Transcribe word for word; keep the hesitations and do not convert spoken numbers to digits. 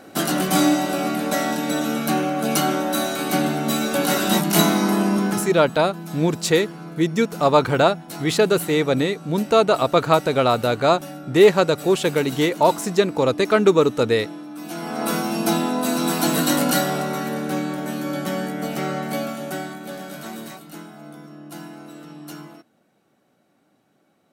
ಉಸಿರಾಟ, ಮೂರ್ಛೆ, ವಿದ್ಯುತ್ ಅವಘಡ, ವಿಷದ ಸೇವನೆ ಮುಂತಾದ ಅಪಘಾತಗಳಾದಾಗ ದೇಹದ ಕೋಶಗಳಿಗೆ ಆಕ್ಸಿಜನ್ ಕೊರತೆ ಕಂಡುಬರುತ್ತದೆ.